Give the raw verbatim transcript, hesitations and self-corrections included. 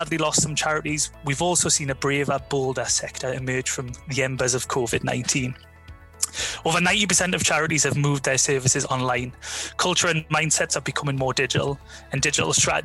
sadly lost some charities, we've also seen a braver, bolder sector emerge from the embers of COVID nineteen. Over ninety percent of charities have moved their services online. Culture and mindsets are becoming more digital, and digital strategies